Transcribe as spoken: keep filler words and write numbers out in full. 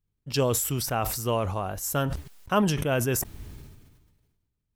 جاسوس افزارها هستن. همونجور که از اسم